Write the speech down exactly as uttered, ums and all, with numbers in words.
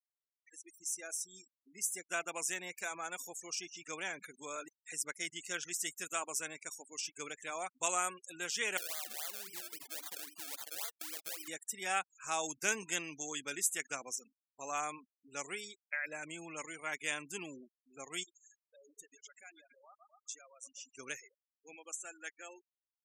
حزبێکی سیاسی لیستێک دادەبەزێنێ کە ئەمانە خۆفرۆشێکی گەورەیان کردووە حزبەکەی دیکەش لیستێک تر دابەزێنێ کە خۆفرۆشی گەورەکراوە بەڵام لە ژێرە یەکتریا هاودەنگن بۆی بە لیستێک دابەزن بەڵام لە ڕووی ئەعلامی و لە ڕووی ڕاگەیاندن و لە ڕووی تەبێژەکانی جیاوازیشی گەورە هەیە بۆ مەبەستە لەگەڵ